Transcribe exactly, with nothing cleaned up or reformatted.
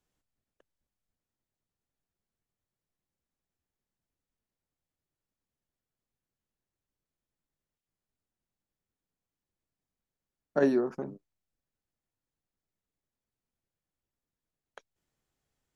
ايوه فاهم.